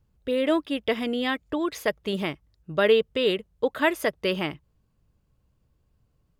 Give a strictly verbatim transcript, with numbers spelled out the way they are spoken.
पेड़ों की टहनियाँ टूट सकती हैं, बड़े पेड़ उखड़ सकते हैं।